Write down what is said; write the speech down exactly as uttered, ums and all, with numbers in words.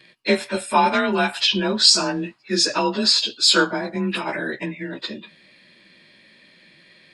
If the father left no son, his eldest surviving daughter inherited.